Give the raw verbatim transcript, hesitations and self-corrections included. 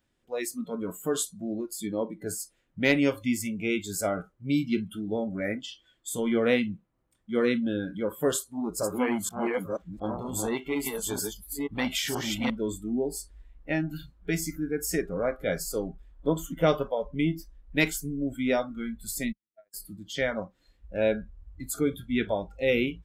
placement on your first bullets, you know, because many of these engages are medium to long range. So your aim, your aim, uh, your first bullets are very important on those A Ks. Just make sure you hit those duels. And basically that's it, alright guys? So don't freak out about mid. Next movie I'm going to send you guys to the channel. Um, it's going to be about A.